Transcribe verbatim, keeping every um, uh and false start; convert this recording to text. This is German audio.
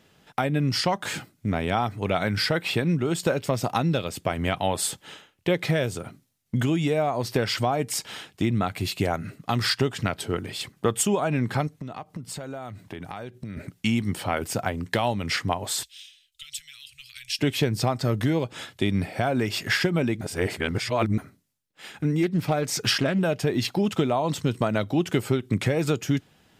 Einen Schock, naja, oder ein Schöckchen löste etwas anderes bei mir aus. Der Käse. Gruyère aus der Schweiz, den mag ich gern. Am Stück natürlich. Dazu einen Kanten Appenzeller, den alten, ebenfalls ein Gaumenschmaus. Könnte mir auch noch ein Stückchen Saint-Agur, den herrlich schimmeligen Sächel beschreiben. Jedenfalls schlenderte ich gut gelaunt mit meiner gut gefüllten Käsetüte